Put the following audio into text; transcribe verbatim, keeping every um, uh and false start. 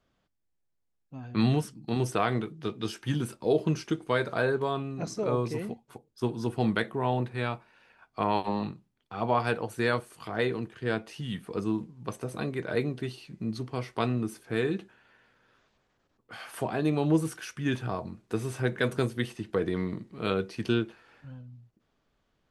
Man Nein. muss, man muss sagen, d- das Spiel ist auch ein Stück weit Ach albern, so, äh, so, okay. vo- so, so vom Background her, ähm, aber halt auch sehr frei und kreativ. Also was das angeht, eigentlich ein super spannendes Feld. Vor allen Dingen, man muss es gespielt haben. Das ist halt ganz, ganz wichtig bei dem äh, Titel. Ja.